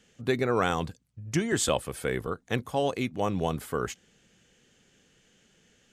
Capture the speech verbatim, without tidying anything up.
digging around, do yourself a favor and call eight one one first.